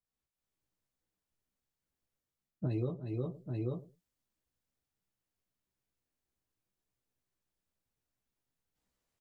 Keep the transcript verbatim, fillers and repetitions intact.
ايوه ايوه ايوه.